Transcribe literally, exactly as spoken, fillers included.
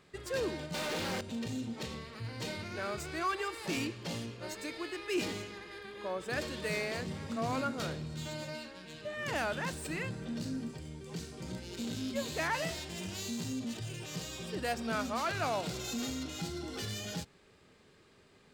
Two. Now stay on your feet, now stick with the beat, cause that's the dance we call a hunt. Yeah, that's it. You got it. See, that's not hard at all.